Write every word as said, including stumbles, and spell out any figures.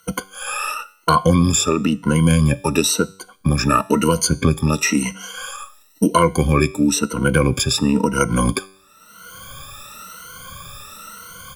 A on musel být nejméně o deset, možná o dvacet let mladší. U alkoholiků se to nedalo přesněji odhadnout.